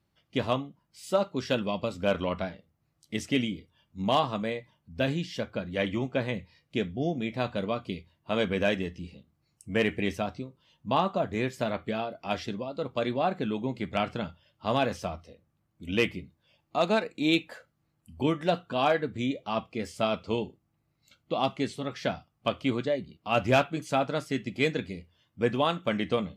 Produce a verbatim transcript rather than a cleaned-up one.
कि हम सकुशल वापस घर लौट आए। इसके लिए मां हमें दही शक्कर या यूं कहें कि मुंह मीठा करवा के हमें विदाई देती है। मेरे प्रिय साथियों, मां का ढेर सारा प्यार, आशीर्वाद और परिवार के लोगों की प्रार्थना हमारे साथ है। लेकिन अगर एक गुड लक कार्ड भी आपके साथ हो तो आपकी सुरक्षा पक्की हो जाएगी। आध्यात्मिक साधना सिद्धि केंद्र के विद्वान पंडितों ने